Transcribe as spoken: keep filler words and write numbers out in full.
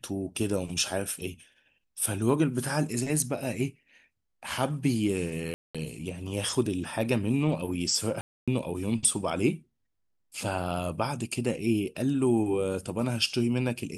وكده ومش عارف ايه. فالراجل بتاع الازاز بقى ايه، حب ي- يعني ياخد الحاجة منه او يسرقها منه او ينصب عليه. فبعد كده ايه قال له آه، طب انا هشتري منك